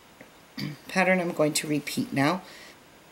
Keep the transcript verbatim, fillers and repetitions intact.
pattern I'm going to repeat now.